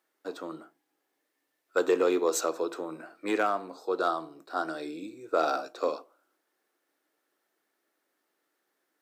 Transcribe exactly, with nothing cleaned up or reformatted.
تون و دلایی با صفاتون میرم خودم تنهایی و تا